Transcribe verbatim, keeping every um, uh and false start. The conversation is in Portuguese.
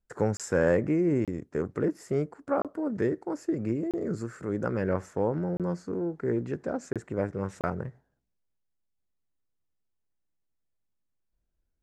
consegue ter o Play cinco para poder conseguir usufruir da melhor forma o nosso querido G T A seis que vai lançar, né?